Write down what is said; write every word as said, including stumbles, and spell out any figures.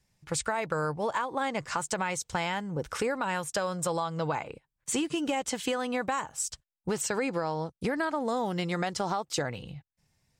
Prescriber will outline a customized plan with clear milestones along the way, so you can get to feeling your best. With Cerebral, you're not alone in your mental health journey.